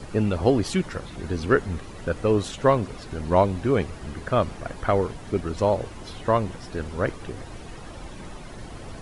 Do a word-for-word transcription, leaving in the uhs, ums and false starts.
In the Holy Sutras it is written that those strongest in wrongdoing can become, by power of good resolve, strongest in right doing.